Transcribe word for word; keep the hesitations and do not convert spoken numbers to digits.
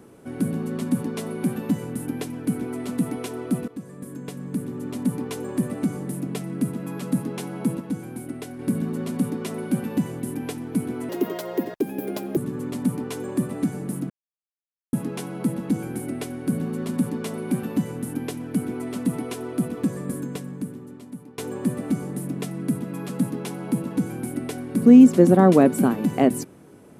Please visit our website at